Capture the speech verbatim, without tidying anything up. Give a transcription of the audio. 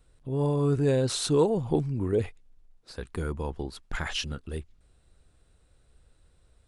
"Oh, they're so hungry," said Gobobbles passionately.